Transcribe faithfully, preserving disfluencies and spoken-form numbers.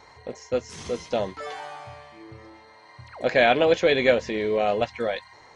That's, that's, that's dumb. Okay, I don't know which way to go, so you, uh, left or right?